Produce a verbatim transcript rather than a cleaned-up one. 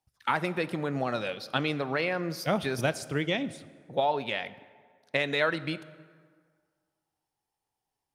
I think they can win one of those. I mean, the Rams oh, just... that's three games. Lollygag. And they already beat